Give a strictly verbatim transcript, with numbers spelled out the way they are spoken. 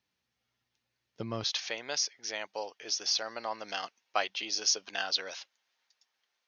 The most famous example is the Sermon on the Mount by Jesus of Nazareth.